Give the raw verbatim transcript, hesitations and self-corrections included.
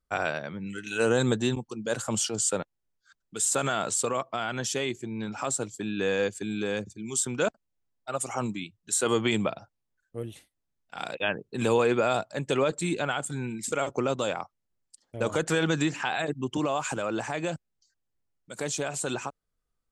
آه، من ريال مدريد ممكن بقالي خمستاشر سنه. بس انا الصراحه انا شايف ان اللي حصل في ال في ال في الموسم ده انا فرحان بيه لسببين بقى. قول لي. آه، يعني اللي هو ايه بقى، انت دلوقتي انا عارف ان الفرقه كلها ضايعه. لو اه. كانت ريال مدريد حققت بطوله واحده ولا حاجه ما كانش هيحصل اللي حصل